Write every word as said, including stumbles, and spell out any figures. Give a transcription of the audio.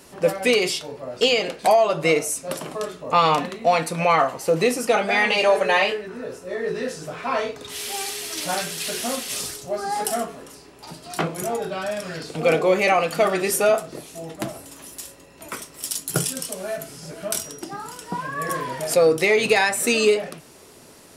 the fish in all of this um, on tomorrow. So this is going to marinate overnight. The area of this, the area of this is the height times the circumference. What's the circumference? So we know the diameter is. I'm going to go ahead on and cover this up. So there you guys see it.